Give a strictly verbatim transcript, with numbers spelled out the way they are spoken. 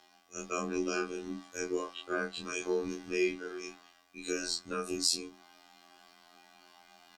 At about eleven, I walked back to my home in Maybury, because nothing seemed